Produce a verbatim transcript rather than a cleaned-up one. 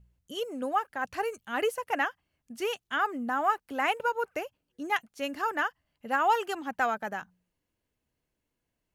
ᱤᱧ ᱱᱚᱶᱟ ᱠᱟᱛᱷᱟ ᱨᱮᱧ ᱟᱹᱲᱤᱥ ᱟᱠᱟᱱᱟ ᱡᱮ ᱟᱢ ᱱᱟᱶᱟ ᱠᱞᱟᱭᱮᱱᱴ ᱵᱟᱵᱚᱫᱛᱮ ᱤᱧᱟᱹᱜ ᱪᱮᱸᱜᱷᱟᱣᱱᱟ ᱨᱟᱣᱟᱞ ᱜᱮᱢ ᱦᱟᱛᱟᱣ ᱟᱠᱟᱫᱟ ᱾